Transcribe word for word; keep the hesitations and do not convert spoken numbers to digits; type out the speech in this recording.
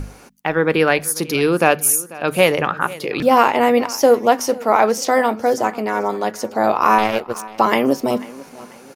everybody likes to do, that's okay. They don't have to. Yeah, and I mean, so Lexapro, I was started on Prozac and now I'm on Lexapro. I was fine with my